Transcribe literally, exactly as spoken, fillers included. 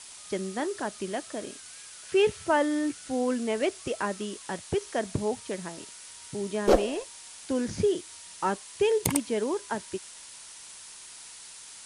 चंदन का तिलक करें। फिर फल फूल नैवेद्य आदि अर्पित कर भोग चढ़ाएं। पूजा में तुलसी और तिल भी जरूर अर्पित